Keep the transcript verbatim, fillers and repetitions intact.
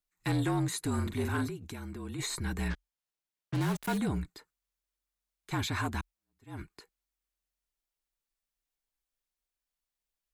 En lång stund blev han liggande och lyssnade. Men allt var lugnt. Kanske hade han drömt.